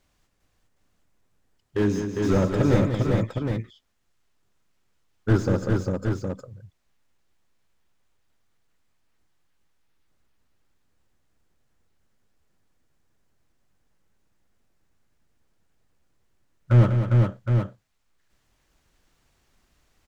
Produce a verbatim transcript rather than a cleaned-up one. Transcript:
Ex- Exatamente, exatamente. Exato, exato, exatamente. Ah, ah, ah.